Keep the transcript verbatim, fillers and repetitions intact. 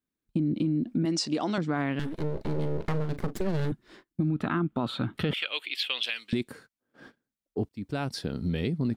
in, in mensen die anders waren, in, in andere culturen, me moeten aanpassen. Kreeg je ook iets van zijn blik op die plaatsen mee? Want ik